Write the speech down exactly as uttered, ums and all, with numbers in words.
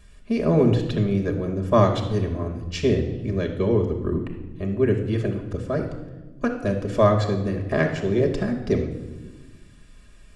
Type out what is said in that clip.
He owned to me that when the fox bit him on the chin, he let go of the brute and would have given up the fight, but that the fox had then actually attacked him.